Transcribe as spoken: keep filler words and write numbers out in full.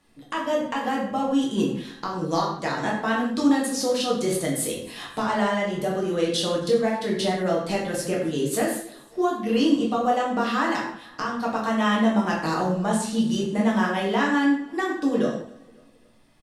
Agad-agad bawiin ang lockdown at panuntunan sa social distancing. Paalala ni W H O Director General Tedros Ghebreyesus, huwag rin ipawalang bahala ang kapakanan ng mga taong mas higit na nangangailangan ng tulong.